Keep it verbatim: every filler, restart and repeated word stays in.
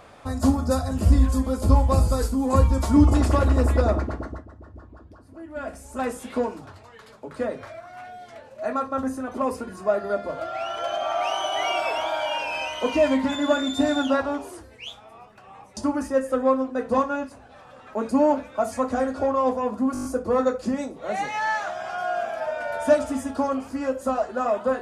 Ein guter M C, du bist sowas, weil du heute blutig verlierst. Speedwax, dreißig Sekunden. Okay. Ey, macht mal ein bisschen Applaus für diese beiden Rapper. Okay, wir gehen über die Themen-Battles. Du bist jetzt der Ronald McDonald und du hast zwar keine Krone auf, aber du bist der Burger King. Also, sechzig Sekunden, vier Zeit,